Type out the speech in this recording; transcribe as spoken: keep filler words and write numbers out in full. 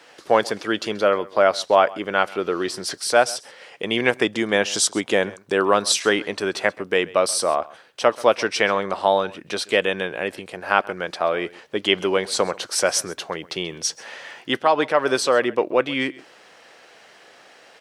points and three teams out of a playoff spot even after the recent success. And even if they do manage to squeak in, they run straight into the Tampa Bay buzzsaw. Chuck Fletcher channeling the Holland just get in and anything can happen mentality that gave the Wings so much success in the twenty teens. You've probably covered this already, but what do you